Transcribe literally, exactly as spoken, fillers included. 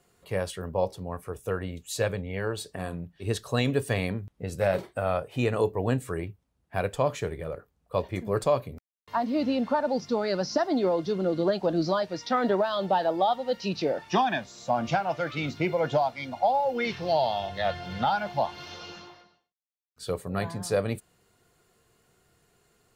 Caster in Baltimore for thirty-seven years, and his claim to fame is that uh, he and Oprah Winfrey had a talk show together called People Are Talking. And hear the incredible story of a seven-year-old juvenile delinquent whose life was turned around by the love of a teacher. Join us on Channel thirteen's People Are Talking all week long at nine o'clock. So from nineteen seventy. Wow.